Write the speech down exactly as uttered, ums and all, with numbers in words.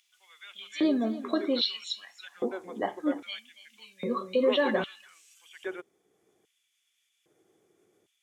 Les éléments protégés sont la tour, la fontaine, les murs et le jardin.